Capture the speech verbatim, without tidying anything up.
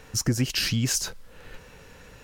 ins Gesicht schießt.